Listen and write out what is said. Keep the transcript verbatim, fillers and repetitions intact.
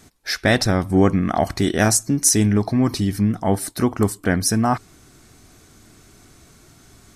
Später wurden auch die ersten zehn Lokomotiven auf Druckluftbremse nach